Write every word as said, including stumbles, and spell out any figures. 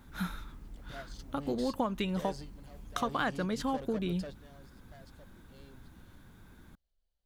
ถ้ากูพูดความจริงเขาเขาก็อาจจะไม่ชอบกูดี